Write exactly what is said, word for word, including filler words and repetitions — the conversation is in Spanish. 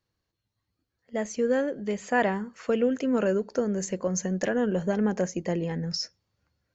La ciudad de Zara fue el último reducto donde se concentraron los dálmatas italianos.